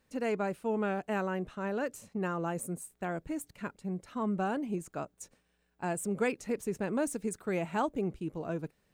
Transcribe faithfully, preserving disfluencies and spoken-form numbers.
Today by former airline pilot, now licensed therapist, Captain Tom Byrne. He's got uh, some great tips. He spent most of his career helping people over